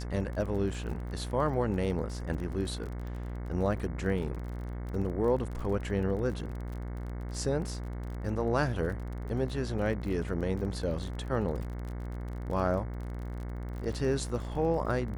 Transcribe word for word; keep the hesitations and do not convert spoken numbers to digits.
fate and evolution is far more nameless and elusive and like a dream than the world of poetry and religion, since, in the latter, images and ideas remain themselves eternally, while it is the whole idea